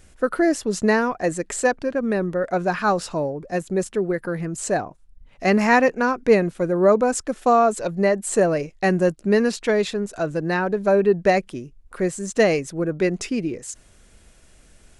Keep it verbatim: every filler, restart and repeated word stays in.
for Chris was now as accepted a member of the household as Mister Wicker himself, and had it not been for the robust guffaws of Ned Cilley and the administrations of the now devoted Becky, Chris's days would have been tedious.